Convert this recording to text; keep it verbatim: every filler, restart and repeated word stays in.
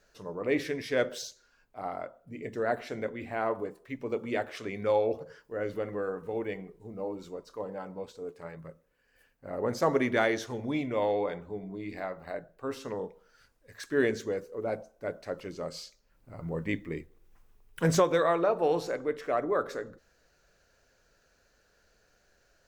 personal relationships, uh, the interaction that we have with people that we actually know, whereas when we're voting, who knows what's going on most of the time. But uh, when somebody dies whom we know and whom we have had personal experience with, oh, that, that touches us uh, more deeply. And so there are levels at which God works.